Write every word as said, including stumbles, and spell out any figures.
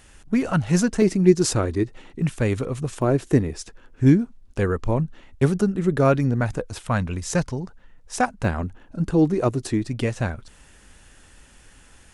We unhesitatingly decided in favour of the five thinnest, who, thereupon, evidently regarding the matter as finally settled, sat down and told the other two to get out.